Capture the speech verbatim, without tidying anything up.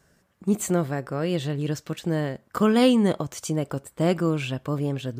Nic nowego, jeżeli rozpocznę kolejny odcinek od tego, że powiem, że